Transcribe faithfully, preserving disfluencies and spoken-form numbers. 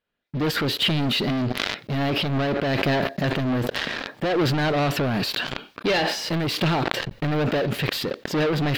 this was changed, and, and I came right back at, at them with, that was not authorized. Yes. And they stopped, and they went back and fixed it. So that was my